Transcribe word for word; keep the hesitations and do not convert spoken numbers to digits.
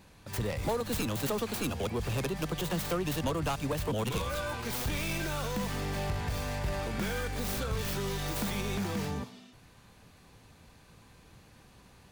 today. Moto Casino, the social casino board were prohibited. No purchase necessary. Visit moto dot U S for more details. Moto Casino, America's social casino.